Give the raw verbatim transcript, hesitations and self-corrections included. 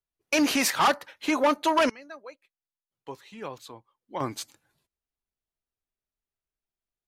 In his heart, he wants to remain awake, but he also wants